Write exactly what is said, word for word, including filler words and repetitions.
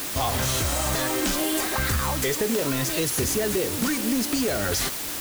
Este viernes, especial de Britney Spears.